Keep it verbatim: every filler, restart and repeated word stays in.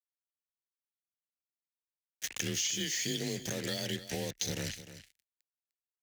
включи фильмы про гарри поттера